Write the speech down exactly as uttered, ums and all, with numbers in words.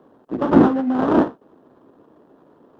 ก็กำลังลงมา